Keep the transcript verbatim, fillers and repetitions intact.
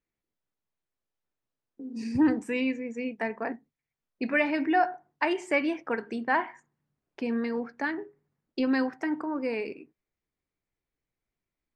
Sí, sí, sí, tal cual. Y por ejemplo, hay series cortitas que me gustan y me gustan como que